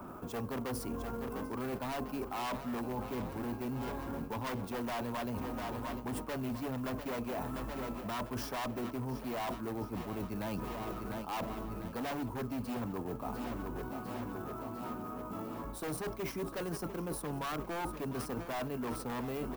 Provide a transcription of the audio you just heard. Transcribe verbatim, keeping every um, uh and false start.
शंकर बस्सी उन्होंने कहा कि आप लोगों के बुरे दिन बहुत जल्द आने वाले हैं। मुझ पर निजी हमला किया गया। मैं आपको श्राप देती हूँ कि आप लोगों के बुरे दिन आएंगे। आप गला ही घोट दीजिए हम लोगों का। संसद के शीतकालीन सत्र में सोमवार को केंद्र सरकार ने लोकसभा में